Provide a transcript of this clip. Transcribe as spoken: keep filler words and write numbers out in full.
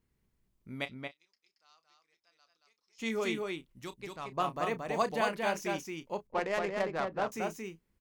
मैं ਖੁਸ਼ੀ ਹੋਈ ਜੋ ਕਿਤਾਬਾਂ ਬਾਰੇ ਬਹੁਤ ਜਾਣਕਾਰ ਸੀ। ਉਹ ਪੜਿਆ ਲਿਖਿਆ ਜਾਂਦਾ ਸੀ।